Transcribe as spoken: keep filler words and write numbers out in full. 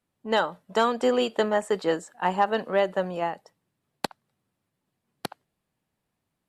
No, don't delete the messages. I haven't read them yet.